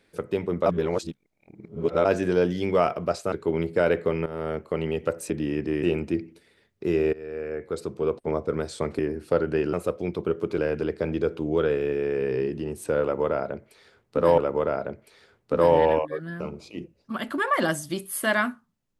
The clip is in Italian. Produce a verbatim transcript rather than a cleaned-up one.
frattempo imparo la base della lingua abbastanza per comunicare con, con i miei pazienti di denti, e questo poi dopo mi ha permesso anche di fare dei lanci appunto per poter delle candidature e di iniziare a lavorare. Però Bene, lavorare. bene, Però bene. diciamo, sì. Ma e come mai la Svizzera?